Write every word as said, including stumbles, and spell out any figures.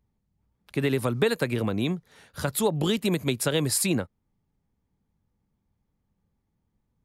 כדי לבלבל את הגרמנים, חצו הבריטים את מיצרי מסינה.